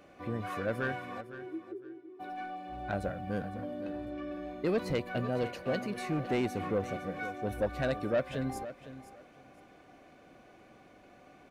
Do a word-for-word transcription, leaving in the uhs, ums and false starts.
appearing forever as our moon. It would take another twenty-two days of growth of Earth, with volcanic eruptions